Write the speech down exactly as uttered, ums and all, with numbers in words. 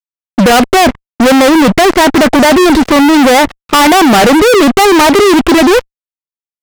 Doctor, என்னை மிட்டாய் சாப்பிடக்கூடாது என்று சொன்னீங்க, ஆனா மருந்தே மிட்டாய் மாதிரி இருக்கிறது.